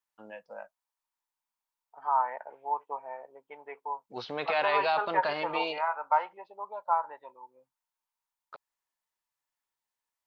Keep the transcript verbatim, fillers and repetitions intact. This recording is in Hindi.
रहता है। हाँ यार वो तो है, लेकिन देखो उसमें क्या रहेगा, अपन कहीं भी यार बाइक ले चलोगे या कार ले चलोगे?